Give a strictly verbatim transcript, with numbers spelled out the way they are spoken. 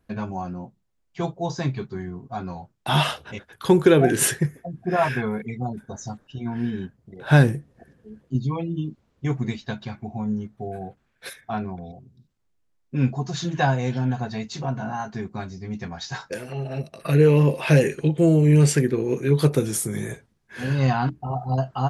間もあの、教皇選挙という、あの、あ、え、コンクラベコンです。コンクラーベを描いた作品を見に行って、はい。非常によくできた脚本に、こう、あの、うん、今年見た映画の中じゃ一番だなという感じで見てました。いやーあれは、はい。僕も見ましたけど、よかったですね。ええあ、あ、あ